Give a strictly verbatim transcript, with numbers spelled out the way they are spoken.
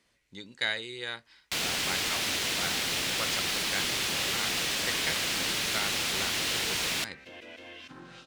những cái bài học và quan trọng hơn cả là cách cách chúng ta làm cuộc sống này.